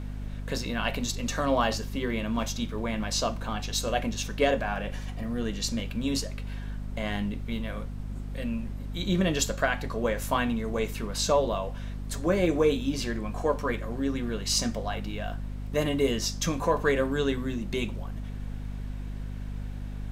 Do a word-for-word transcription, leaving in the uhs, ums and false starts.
because you know I can just internalize the theory in a much deeper way in my subconscious, so that I can just forget about it and really just make music. And you know, and even in just a practical way of finding your way through a solo, it's way way easier to incorporate a really really simple idea than it is to incorporate a really really big one.